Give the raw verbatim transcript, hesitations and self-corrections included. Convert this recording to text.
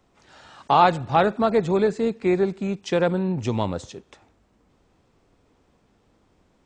आज भारत मां के झोले से केरल की चेरामन जुमा मस्जिद।